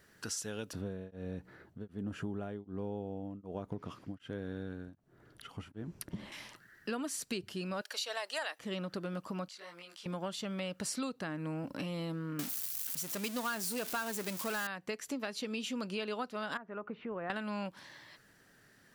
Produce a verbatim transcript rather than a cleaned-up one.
את הסרט והבינו שאולי הוא לא נורא כל כך כמו שחושבים? לא מספיק, כי מאוד קשה להגיע להקרין אותו במקומות שלמים, כי מראש הם פסלו אותנו. זה תמיד נורא הזוי הפער הזה בין כל הטקסטים, ואז שמישהו מגיע לראות ואומר, אה, זה לא קשור, היה לנו